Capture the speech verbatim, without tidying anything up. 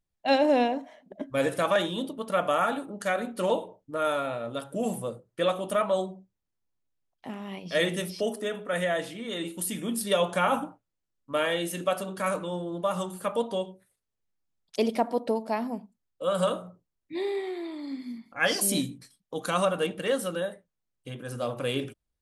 Aham. Mas ele tava indo pro trabalho, um cara entrou na, na curva pela contramão. Ai, Aí ele teve gente. pouco tempo para reagir, ele conseguiu desviar o carro, mas ele bateu no carro no, no barranco e capotou. Ele capotou o carro? Aham. Hum, Aí, assim, gente. o carro era da empresa, né? Que a empresa dava pra ele.